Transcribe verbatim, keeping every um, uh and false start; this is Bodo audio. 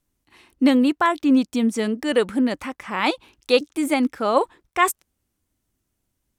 नोंनि पार्टिनि थिमजों गोरोबहोनो थाखाय केक डिजाइनखौ कास्ट